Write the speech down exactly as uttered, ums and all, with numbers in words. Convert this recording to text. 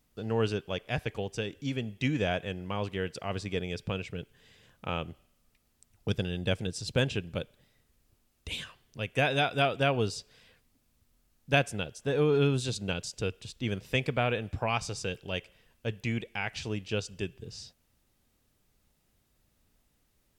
nor is it like ethical to even do that. And Myles Garrett's obviously getting his punishment um, with an indefinite suspension. But damn, like that that that that was that's nuts. It was just nuts to just even think about it and process it. Like a dude actually just did this.